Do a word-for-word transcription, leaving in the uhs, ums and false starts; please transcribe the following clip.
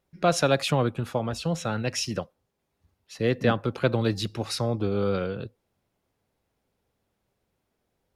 passes à l'action avec une formation, c'est un accident. C'est, t'es à peu près dans les dix pour cent de